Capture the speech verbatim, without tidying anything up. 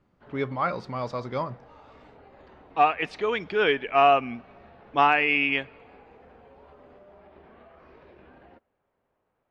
We have Miles. Miles, how's it going? Uh, it's going good. Um, my